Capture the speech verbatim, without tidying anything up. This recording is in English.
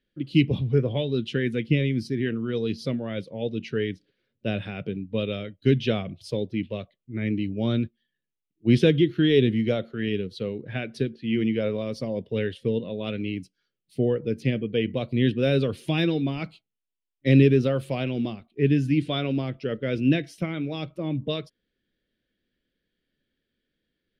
to keep up with all the trades. I can't even sit here and really summarize all the trades that happened, but uh, good job, Salty Buck ninety-one. We said get creative. You got creative. So hat tip to you, and you got a lot of solid players, filled a lot of needs for the Tampa Bay Buccaneers. But that is our final mock, and it is our final mock. It is the final mock draft, guys. Next time, Locked On Bucks.